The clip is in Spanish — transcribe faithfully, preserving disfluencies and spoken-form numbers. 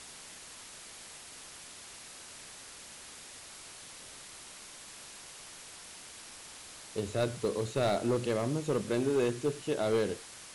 Exacto, o sea, lo que más me sorprende de esto es que, a ver,